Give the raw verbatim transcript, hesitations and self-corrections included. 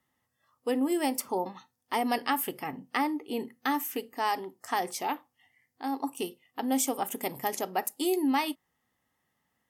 When we went home, I am an African, and in African culture, um, okay, I'm not sure of African culture, but in my